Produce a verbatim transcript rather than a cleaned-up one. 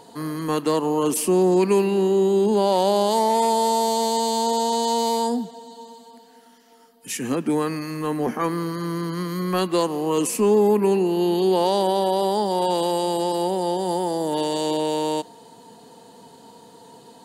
محمد رسول الله أشهد أن محمد رسول الله